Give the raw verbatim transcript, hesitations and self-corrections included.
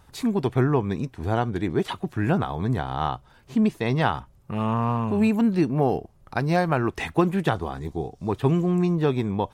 친구도 별로 없는 이 두 사람들이 왜 자꾸 불려 나오느냐. 힘이 세냐. 아. 이분들이 뭐 아니 할 말로 대권주자도 아니고 뭐 전 국민적인 뭐